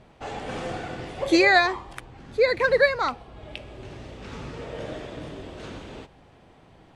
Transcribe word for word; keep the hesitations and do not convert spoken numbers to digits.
Kira, Kira, come to Grandma.